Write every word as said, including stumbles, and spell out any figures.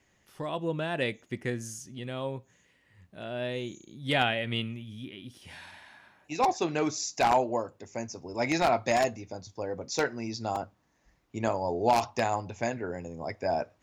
problematic because, you know, uh, yeah, I mean, yeah. He's also no stalwart defensively. Like, he's not a bad defensive player, but certainly he's not, you know, a lockdown defender or anything like that.